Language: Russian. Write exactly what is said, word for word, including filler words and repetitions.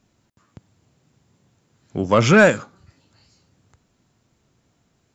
уважаю